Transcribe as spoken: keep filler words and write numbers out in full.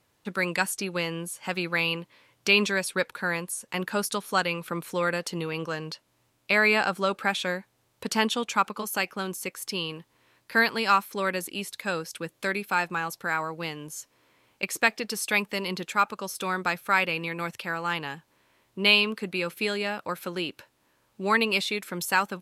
to bring gusty winds, heavy rain, dangerous rip currents, and coastal flooding from Florida to New England. Area of low pressure, potential tropical cyclone sixteen, currently off Florida's east coast with thirty-five miles per hour winds. Expected to strengthen into tropical storm by Friday near North Carolina. Name could be Ophelia or Philippe. Warning issued from south of